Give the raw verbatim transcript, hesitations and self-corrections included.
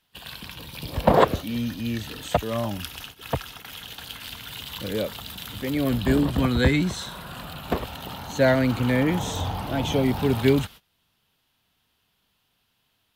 He is strong. So, yeah, if anyone builds one of these sailing canoes, make sure you put a build